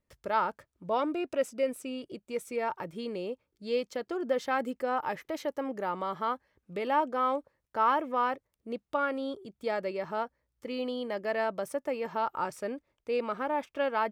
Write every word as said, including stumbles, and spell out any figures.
प्राक्, बाम्बे प्रेसिडेन्सी इत्यस्य अधीने ये चतुर्दशाधिक अष्टशतं ग्रामाः, बेलागाँव्, कारवार्, निप्पानी इत्यादयः त्रीणि नगर बसतयः आसन्, ते महाराष्ट्र राज्